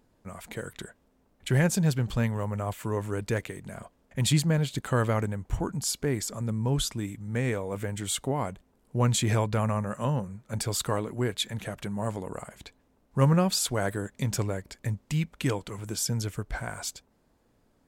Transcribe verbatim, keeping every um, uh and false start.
off character. Johansson has been playing Romanoff for over a decade now, and she's managed to carve out an important space on the mostly male Avengers squad, one she held down on her own until Scarlet Witch and Captain Marvel arrived. Romanoff's swagger, intellect, and deep guilt over the sins of her past